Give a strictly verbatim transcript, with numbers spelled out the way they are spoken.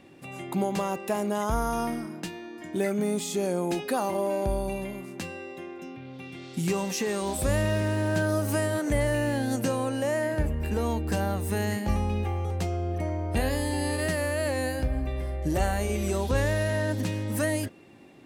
כמו מתנה למישהו קרוב. יום שעובר והנר דולק לא כבד, ליל יורד